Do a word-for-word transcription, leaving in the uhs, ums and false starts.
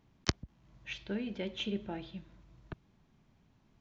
что едят черепахи